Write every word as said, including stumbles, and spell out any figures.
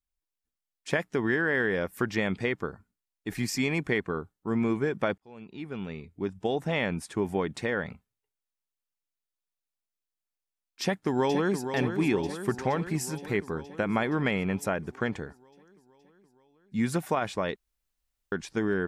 Check the rear area for jammed paper. If you see any paper, remove it by pulling evenly with both hands to avoid tearing. Check the rollers, Check the rollers and wheels rollers, for torn rollers, pieces rollers, of paper rollers, that might remain inside the printer. Use a flashlight to search the rear